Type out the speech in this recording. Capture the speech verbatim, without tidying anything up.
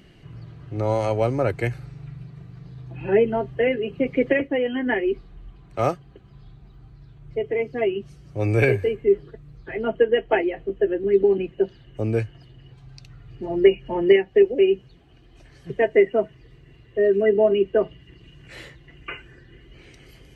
No, ¿a Walmart a qué? Ay, no te dije, ¿qué traes ahí en la nariz? ¿Ah? ¿Qué traes ahí? ¿Dónde? ¿Qué te hiciste? Ay, no estés de payaso, se ves muy bonito. ¿Dónde? ¿Dónde? ¿Dónde hace, güey? Fíjate eso, se ves muy bonito.